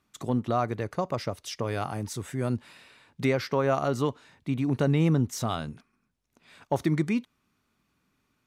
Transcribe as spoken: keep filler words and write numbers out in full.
Grundlage der Körperschaftssteuer einzuführen, der Steuer also, die die Unternehmen zahlen. Auf dem Gebiet